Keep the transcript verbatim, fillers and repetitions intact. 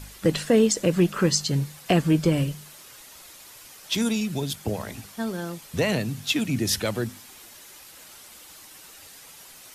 that face every Christian every day. Judy was boring. Hello. Then Judy discovered